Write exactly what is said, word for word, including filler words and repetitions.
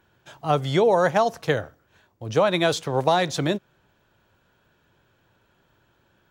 of your health care. Well, joining us to provide some insight